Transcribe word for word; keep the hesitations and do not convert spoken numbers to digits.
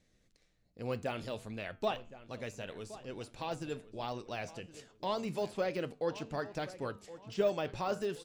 It went downhill from there. But, like I said, it was it was positive while it lasted. On the Volkswagen of Orchard Park text board, Joe, my positive